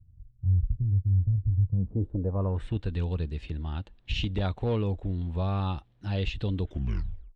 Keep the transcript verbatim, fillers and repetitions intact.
A ieșit un documentar pentru că au fost undeva la o sută de ore de filmat și de acolo cumva a ieșit un document.